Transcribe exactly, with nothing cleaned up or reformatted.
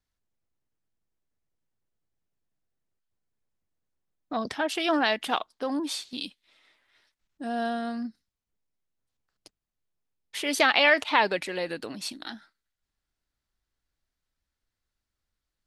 哦，它是用来找东西。嗯，是像 AirTag 之类的东西吗？